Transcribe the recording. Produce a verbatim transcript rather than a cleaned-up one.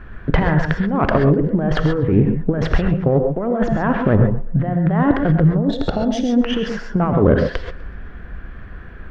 Tasks not a whit less worthy, less painful, or less baffling than that of the most conscientious novelist.